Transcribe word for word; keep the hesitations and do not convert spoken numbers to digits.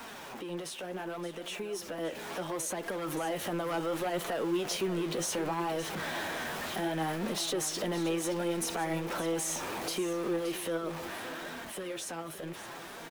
being destroyed, not only the trees, but the whole cycle of life and the web of life that we too need to survive. And um, it's just an amazingly inspiring place to really feel, feel yourself and